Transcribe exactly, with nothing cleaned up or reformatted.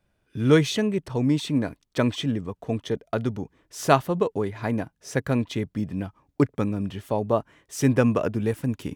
ꯂꯣꯏꯁꯪꯒꯤ ꯊꯧꯃꯤꯁꯤꯡꯅ ꯆꯪꯁꯤꯜꯂꯤꯕ ꯈꯣꯡꯆꯠ ꯑꯗꯨꯕꯨ ꯁꯥꯐꯕ ꯑꯣꯏ ꯍꯥꯏꯅ ꯁꯛꯈꯪꯆꯦ ꯄꯤꯗꯨꯅ ꯎꯠꯄ ꯉꯝꯗ꯭ꯔꯤꯐꯥꯎꯕ ꯁꯤꯟꯗꯝꯕ ꯑꯗꯨ ꯂꯦꯞꯍꯟꯈꯤ꯫